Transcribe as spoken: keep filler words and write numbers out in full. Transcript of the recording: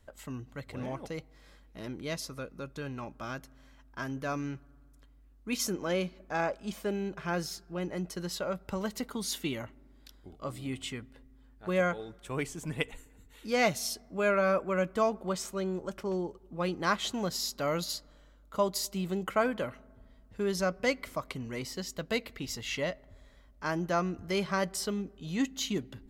from Rick and wow. Morty. Um, yeah, so they're, they're doing not bad. And um, recently, uh, Ethan has went into the sort of political sphere Ooh. of YouTube. That's where, a bold choice, isn't it? Yes, where a, where a dog-whistling little white nationalist stirs called Steven Crowder, who is a big fucking racist, a big piece of shit. And um, they had some YouTube